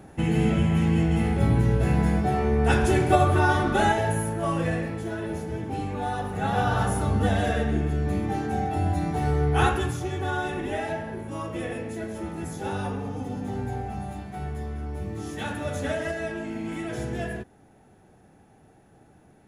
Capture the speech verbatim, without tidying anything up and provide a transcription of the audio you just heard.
Tak cię kocham bez pojęcia, już wybiła w gasą dni. A ty trzymaj mnie w objęciach wśród wystrzałów. Światło cieni i rozświetla.